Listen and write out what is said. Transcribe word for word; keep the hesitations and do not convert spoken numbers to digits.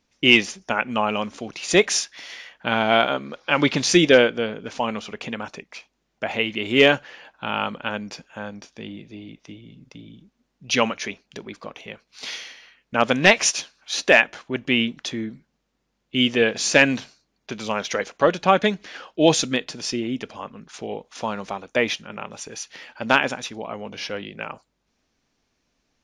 is that nylon forty-six. Um, and we can see the, the, the final sort of kinematic behavior here, um, and, and the, the, the, the geometry that we've got here. Now, the next step would be to either send the design straight for prototyping or submit to the C A E department for final validation analysis. And that is actually what I want to show you now.